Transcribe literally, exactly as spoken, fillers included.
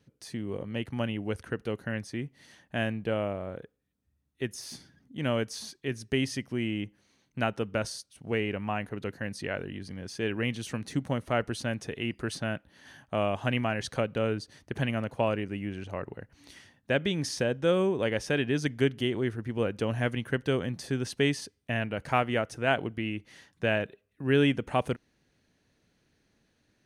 to uh, make money with cryptocurrency, and uh, it's you know it's it's basically not the best way to mine cryptocurrency either using this. It ranges from two point five percent to eight percent. Uh, Honey Miner's Cut does, depending on the quality of the user's hardware. That being said, though, like I said, it is a good gateway for people that don't have any crypto into the space. And a caveat to that would be that really the profit